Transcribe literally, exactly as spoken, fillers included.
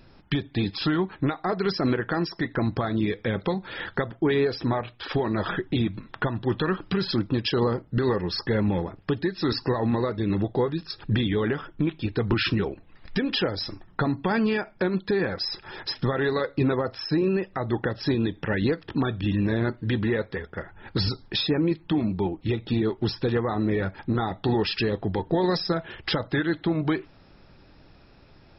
петицію на адрес американської компанії Apple, каб у її смартфонах і комп'ютерах присутнічала білоруська мова. Петицію склав молодий науковець, біолог Микита Бишньов. Тим часом компанія эм тэ эс створила інноваційний адукаційний проєкт «Мобільна бібліотека». З семи тумбаў, якія усталяваныя на плошчы Якуба Коласа, чатыры тумбы